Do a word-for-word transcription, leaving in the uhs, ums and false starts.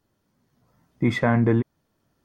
The chandelier